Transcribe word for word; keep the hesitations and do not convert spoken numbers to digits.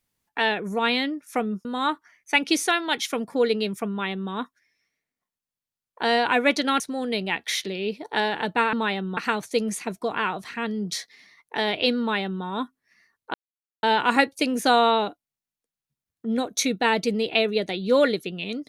Uh, Ryan from Myanmar. Thank you so much for calling in from Myanmar. Uh, I read an article this morning, actually, uh, about Myanmar, how things have got out of hand uh, in Myanmar. Uh, I hope things are not too bad in the area that you're living in.